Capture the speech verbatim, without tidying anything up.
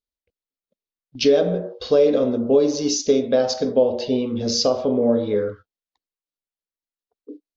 Jebb played on the Boise State basketball team his sophomore year.